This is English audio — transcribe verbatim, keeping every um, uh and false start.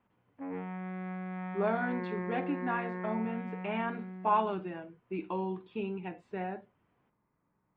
Learn to recognize omens and follow them, the old king had said.